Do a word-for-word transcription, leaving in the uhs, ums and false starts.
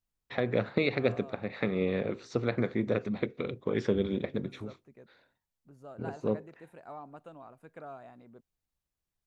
حاجة أي حاجة هتبقى اه يعني في الصيف اللي احنا فيه ده هتبقى كويسة غير اللي احنا بنشوفه. بالظبط كده. بالظبط، لا الحاجات دي بالظبط. بتفرق قوي عامه، وعلى فكره يعني